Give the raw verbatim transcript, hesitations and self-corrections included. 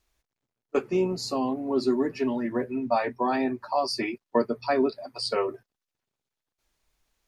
The theme song was originally written by Brian Causey for the pilot episode.